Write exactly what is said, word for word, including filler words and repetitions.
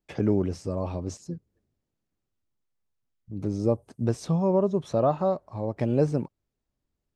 حلول الصراحة بس. بالظبط، بس هو برضه بصراحة هو كان لازم